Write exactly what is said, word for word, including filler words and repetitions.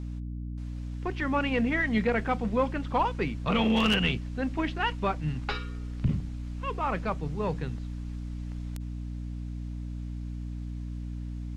Put your money in here and you get a cup of Wilkins coffee. I don't want any. Then push that button. How about a cup of Wilkins?